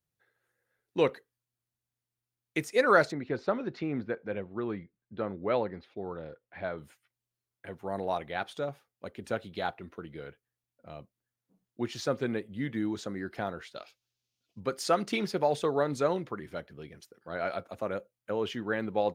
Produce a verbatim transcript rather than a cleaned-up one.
Look, it's interesting because some of the teams that that have really done well against Florida have have run a lot of gap stuff. Like Kentucky gapped them pretty good, uh, which is something that you do with some of your counter stuff. But some teams have also run zone pretty effectively against them, right? I, I thought L S U ran the ball